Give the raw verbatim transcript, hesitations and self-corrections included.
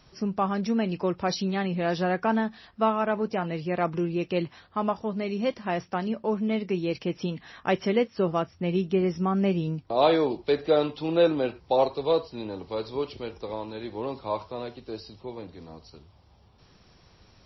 Պահանջում է Նիկոլ Փաշինյանի հրաժարականը վաղ առավոտյան էր եռաբլուր եկել։ Համախոհների հետ Հայաստանի օրհներգը երգեցին, այցելեց զոհվածների գերեզմաններին։ Այո, պետք է ընդունել մեր պարտված լինել, բայց ոչ մեր տղաների, որոնք հաղթանակի տեսիլքով են գնացել։